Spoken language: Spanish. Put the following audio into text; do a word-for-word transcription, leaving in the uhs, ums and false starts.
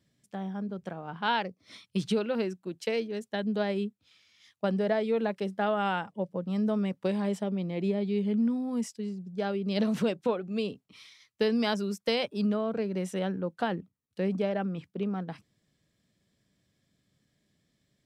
está dejando trabajar. Y yo los escuché, yo estando ahí. Cuando era yo la que estaba oponiéndome pues a esa minería, yo dije, no, esto ya vinieron fue por mí. Entonces me asusté y no regresé al local. Entonces ya eran mis primas las